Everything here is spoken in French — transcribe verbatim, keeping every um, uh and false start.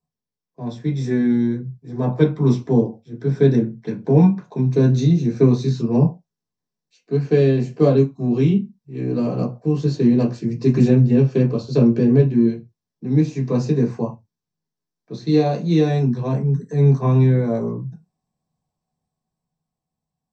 Ensuite, je, je m'apprête pour le sport. Je peux faire des, des pompes, comme tu as dit, je fais aussi souvent. Je peux faire, je peux aller courir. Et la, la course, c'est une activité que j'aime bien faire parce que ça me permet de, de me surpasser des fois. Parce qu'il y a, il y a un grand, un, un grand, euh,